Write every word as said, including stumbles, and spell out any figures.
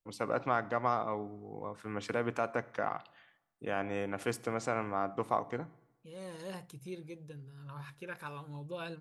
مسابقات مع الجامعة أو في المشاريع بتاعتك، ع- يعني نافست مثلا مع الدفعة وكده؟ ياه كتير جدا. انا لو هحكي لك على موضوع